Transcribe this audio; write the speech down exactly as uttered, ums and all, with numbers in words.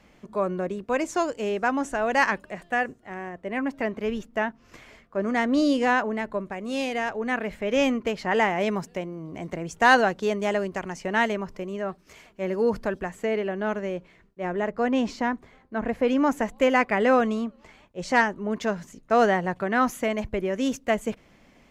Cóndor. Y por eso eh, vamos ahora a, a, estar, a tener nuestra entrevista con una amiga, una compañera, una referente. Ya la hemos ten, entrevistado aquí en Diálogo Internacional, hemos tenido el gusto, el placer, el honor de, de hablar con ella. Nos referimos a Stella Caloni. Ella, muchos y todas la conocen, es periodista, es